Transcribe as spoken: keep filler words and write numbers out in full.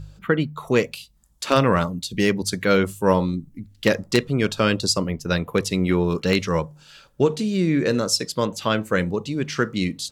pretty quick turnaround to be able to go from get dipping your toe into something to then quitting your day job. What do you, in that six month time frame, what do you attribute